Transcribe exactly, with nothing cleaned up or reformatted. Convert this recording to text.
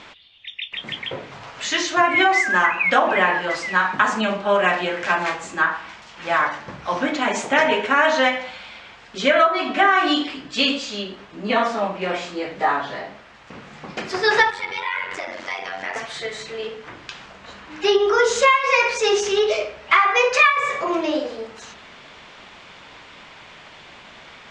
Przyszła wiosna, dobra wiosna, a z nią pora wielkanocna. Jak obyczaj stary każe, zielony gajik dzieci niosą wiośnie w darze. Co to za przebierańce tutaj do nas przyszli? Dyngusiarze przyszli, aby czas umylić.